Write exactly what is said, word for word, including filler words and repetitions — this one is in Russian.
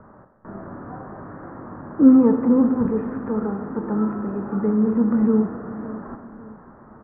Нет, ты не будешь сто раз, потому что я тебя не люблю.